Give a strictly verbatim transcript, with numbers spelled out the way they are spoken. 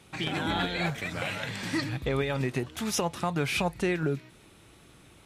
Et oui, on était tous en train de chanter le